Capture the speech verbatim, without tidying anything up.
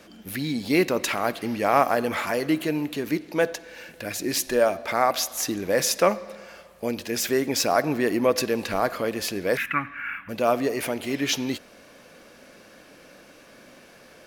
wie jeder Tag im Jahr einem Heiligen gewidmet. Das ist der Papst Silvester. Und deswegen sagen wir immer zu dem Tag heute Silvester. Und da wir Evangelischen nicht